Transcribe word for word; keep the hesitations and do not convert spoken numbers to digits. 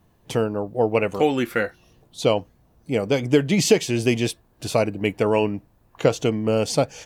turn or, or whatever. Totally fair. So, you know, they're, they're D sixes. They just decided to make their own custom uh, si-